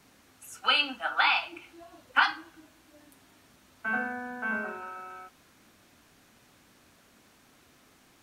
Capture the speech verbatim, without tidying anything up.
Swing the leg. Cut.